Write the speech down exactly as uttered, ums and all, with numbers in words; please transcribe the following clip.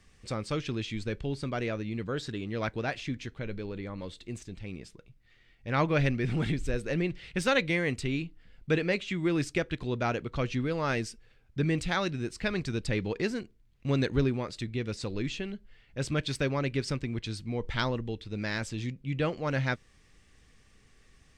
on social issues, they pull somebody out of the university, and you're like, well, that shoots your credibility almost instantaneously. And I'll go ahead and be the one who says that. I mean, it's not a guarantee, but it makes you really skeptical about it because you realize the mentality that's coming to the table isn't one that really wants to give a solution as much as they want to give something which is more palatable to the masses. You, you don't want to have